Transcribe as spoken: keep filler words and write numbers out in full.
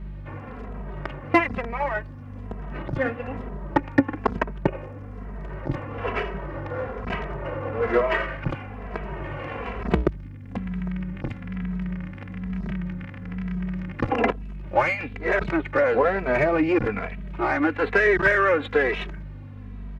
Captain Moore. Certainly. Here we go. Wayne? Yes, Mister President. Where in the hell are you tonight? I'm at the state railroad station.